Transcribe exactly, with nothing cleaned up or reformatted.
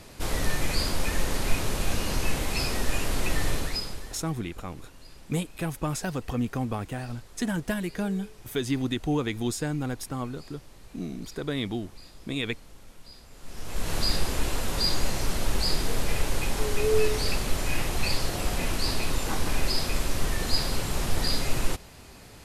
Sans vous les prendre. Mais quand vous pensez à votre premier compte bancaire, tu sais, dans le temps à l'école, là, vous faisiez vos dépôts avec vos scènes dans la petite enveloppe. Là. Hum, c'était bien beau. Mais avec...